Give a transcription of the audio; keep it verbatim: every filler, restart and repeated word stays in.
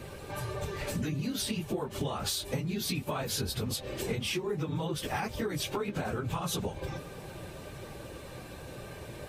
The U C four Plus and U C five systems ensure the most accurate spray pattern possible.